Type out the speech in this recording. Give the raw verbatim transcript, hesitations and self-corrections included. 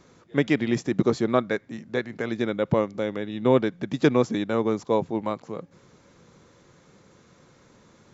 make it realistic because you're not that that intelligent at that point of time, and you know that the teacher knows that you're never going to score full marks lah.